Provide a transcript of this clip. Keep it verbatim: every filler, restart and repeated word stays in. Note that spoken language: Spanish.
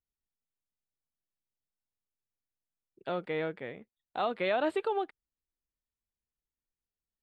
Ok, ok. Ah, ok, ahora sí como que...